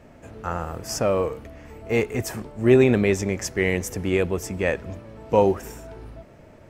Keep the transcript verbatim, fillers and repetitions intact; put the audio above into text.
Uh, so it, it's really an amazing experience to be able to get both